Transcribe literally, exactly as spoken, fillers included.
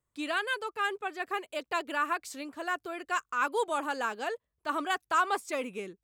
किराना दोकान पर जखन एकटा ग्राहक शृंखला तोड़ि कऽ आगू बढ़य लागल तऽ हमरा तामस चढ़ि गेल।